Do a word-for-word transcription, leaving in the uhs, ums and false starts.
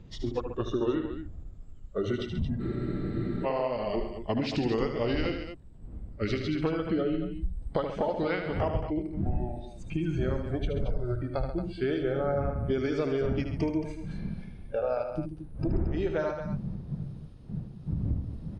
Isso tudo que aconteceu aí, a gente... A, a mistura, né? Aí a gente vai aqui, aí tá em falta, né? Acaba tudo. Uns quinze anos, vinte anos atrás aqui, tá tudo cheio, era beleza mesmo aqui, tudo... Era tudo, tudo vivo, era...